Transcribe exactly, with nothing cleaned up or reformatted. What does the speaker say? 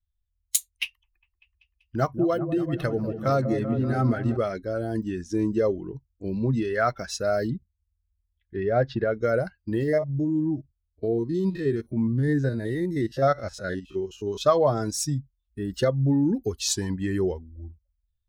Nakuwadde ebitabo mukaaga ebirina amaliba aga langi ez'enjawulo omuli eya kasaayi, eya kiragala n'eya bbululu. Obindeere ku mmeeza naye ng'ekyakasaayi ky'osoosa wansi, ekya bbululu okisembyeyo waggulu.